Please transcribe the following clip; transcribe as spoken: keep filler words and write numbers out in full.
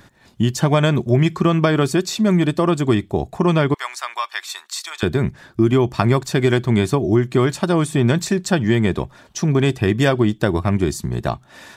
이 차관은 오미크론 바이러스의 치명률이 떨어지고 있고 코로나십구 병상과 백신, 치료제 등 의료 방역 체계를 통해서 올겨울 찾아올 수 있는 칠 차 유행에도 충분히 대비하고 있다고 강조했습니다.